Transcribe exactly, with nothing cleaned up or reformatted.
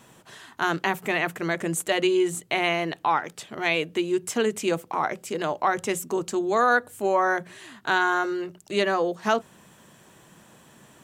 Um, African African-American studies and art, right? The utility of art. You know, artists go to work for, um, you know, health.